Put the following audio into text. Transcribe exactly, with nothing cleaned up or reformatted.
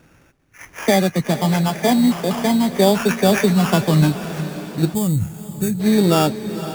Χαίρετε και επαναναφέρνεις εσένα και όσους και όσους μας ακούνε. Λοιπόν, δεν να